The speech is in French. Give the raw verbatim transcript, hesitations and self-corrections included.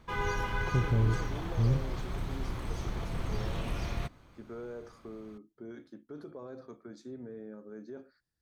qui peut être, peu, qui peut te paraître petit, mais à vrai dire,